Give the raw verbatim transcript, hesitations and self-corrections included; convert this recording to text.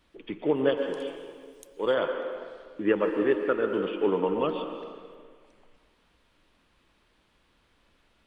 Οπτικό νέφος. Ωραία. Οι διαμαρτυρίες ήταν έντονες όλων μας.